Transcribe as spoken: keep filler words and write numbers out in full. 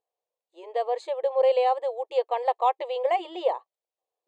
இந்த வருஷ விடுமுறையிலயாவது ஊட்டிய கண்ல காட்டுவீங்களா இல்லையா?